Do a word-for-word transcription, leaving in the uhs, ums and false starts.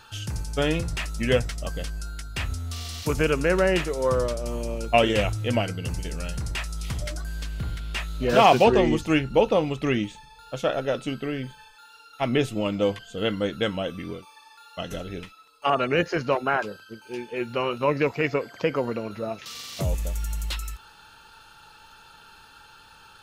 thing. You there? Okay. Was it a mid range or? Uh, oh yeah, it might have been a mid range. Yeah. No, nah, both threes. of them was three. Both of them was threes. I shot. I got two threes. I missed one though, so that might that might be what I got to hit. Oh, the misses don't matter. It, it, it don't, as long as your case takeover don't drop. Oh, okay.